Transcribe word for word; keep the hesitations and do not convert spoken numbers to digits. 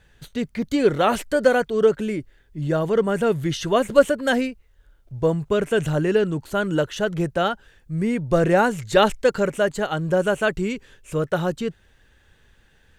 ती किती रास्त दरात उरकली यावर माझा विश्वास बसत नाही! बंपरचं झालेलं नुकसान लक्षात घेता मी बऱ्याच जास्त खर्चाच्या अंदाजासाठी स्वतःची